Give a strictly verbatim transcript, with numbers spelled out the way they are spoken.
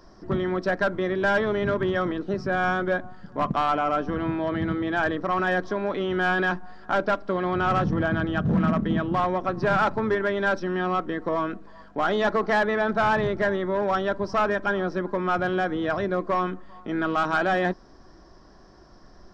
كل متكبر لا يؤمن بيوم الحساب. وقال رجل مؤمن من آل فرعون يكتم إيمانه أتقتلون رجلا أن يقول ربي الله وقد جاءكم بالبينات من ربكم وأن يك كاذبا فعليه كذبه وأن يك صادقا يصبكم ماذا الذي يعدكم إن الله لا يهدي